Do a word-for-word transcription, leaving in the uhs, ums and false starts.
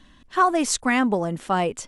How they scramble and fight.